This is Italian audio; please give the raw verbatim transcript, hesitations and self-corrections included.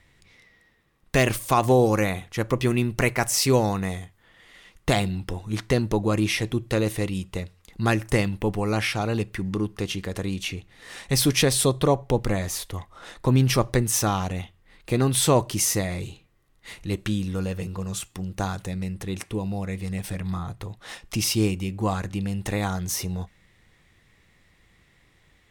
Per favore, cioè proprio un'imprecazione. Tempo, il tempo guarisce tutte le ferite, ma il tempo può lasciare le più brutte cicatrici. È successo troppo presto. Comincio a pensare che non so chi sei. Le pillole vengono spuntate mentre il tuo amore viene fermato. Ti siedi e guardi mentre ansimo.